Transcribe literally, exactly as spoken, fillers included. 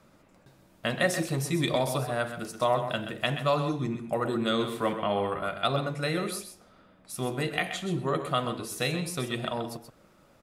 And as you can see, we also have the start and the end value we already know from our uh, element layers. So they actually work kind of the same, so you also